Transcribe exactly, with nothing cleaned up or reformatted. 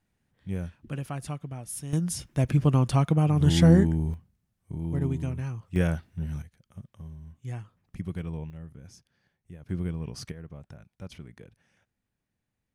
Yeah. But if I talk about sins that people don't talk about on a Ooh. shirt, Ooh. where do we go now? Yeah. And you're like, uh-oh. Yeah. People get a little nervous. Yeah. People get a little scared about that. That's really good.